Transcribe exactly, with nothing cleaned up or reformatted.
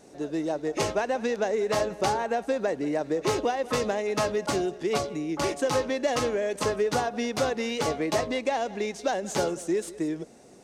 Father fi mine and father fi money, wife fi mine and me two picnic. So baby done works, everybody buddy. Every night me got bleach man sound system.